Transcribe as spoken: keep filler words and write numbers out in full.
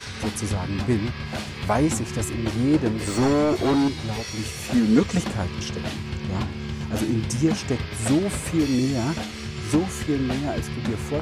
sozusagen bin, weiß ich, dass in jedem so unglaublich viele Möglichkeiten stecken. Ja? Also in dir steckt so viel mehr, so viel mehr, als du dir vorstellst.